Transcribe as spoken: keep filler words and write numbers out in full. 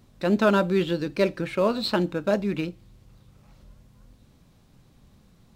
Quand on abuse de quelque chose, ça ne peut pas durer.